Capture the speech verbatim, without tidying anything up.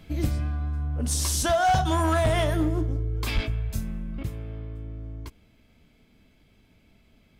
and submarine.